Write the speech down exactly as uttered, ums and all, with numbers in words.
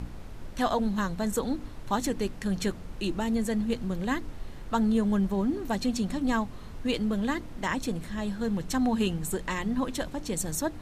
Theo ông Hoàng Văn Dũng, Phó Chủ tịch Thường trực Ủy ban Nhân dân huyện Mường Lát, bằng nhiều nguồn vốn và chương trình khác nhau, huyện Mường Lát đã triển khai hơn một trăm mô hình dự án hỗ trợ phát triển sản xuất